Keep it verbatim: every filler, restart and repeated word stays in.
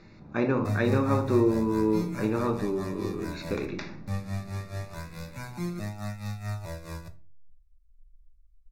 I know, I know how to, I know how to describe it.